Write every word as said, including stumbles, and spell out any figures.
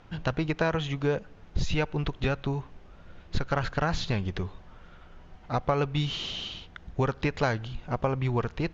tapi kita harus juga siap untuk jatuh sekeras-kerasnya gitu. Apa lebih worth it lagi? Apa lebih worth it